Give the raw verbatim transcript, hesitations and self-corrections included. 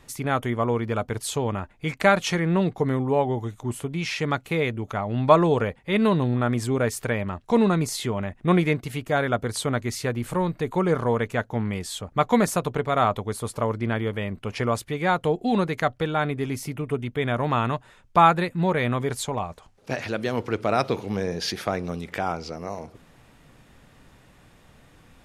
destinato ai valori della persona. Il carcere non come un luogo che custodisce ma che educa, un valore e non una misura estrema, con una missione, non identificare la persona che si ha di fronte con l'errore che ha commesso. Ma come è stato preparato questo straordinario evento? Ce lo ha spiegato uno dei cappellani dell'Istituto di Pena Romano, padre Moreno Versolato. Beh, l'abbiamo preparato come si fa in ogni casa, no?